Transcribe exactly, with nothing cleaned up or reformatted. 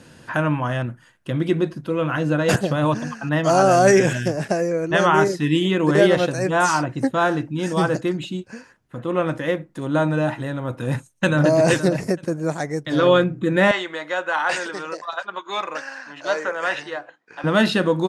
احيانا معينه كان بيجي البنت تقول له انا عايز اريح شويه، هو طبعا نايم على اه ايوه. ال... ايوه لا نايم على ليه، السرير ليه انا وهي ما شداه تعبتش. على كتفها الاثنين وقاعده تمشي. فتقول له انا تعبت، تقول لها انا رايح ليه، انا ما تعبت انا ما آه، تعبت. الحته دي ضحكتني اللي هو قوي. انت نايم يا جدع، انا اللي بر... انا بجرك، مش بس انا ايوه. ماشيه، انا ماشيه بجرك.